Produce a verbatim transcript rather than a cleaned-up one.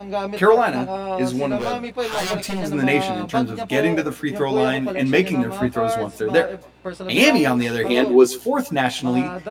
Carolina is one of the top teams in the nation in terms of getting to the free throw line and making their free throws once they're there. Miami, on the other hand, was fourth nationally